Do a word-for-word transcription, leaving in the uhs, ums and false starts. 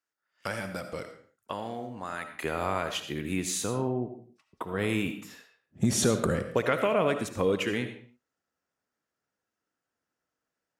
I have that book. Oh my gosh, dude. He's so great. He's so great. Like, I thought I liked his poetry.